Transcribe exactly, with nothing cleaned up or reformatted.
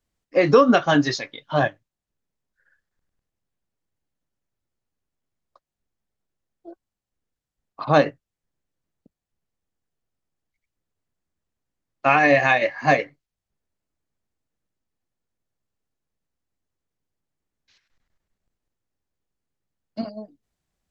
え、どんな感じでしたっけ？はい。はい。はいはいはい。うんうん。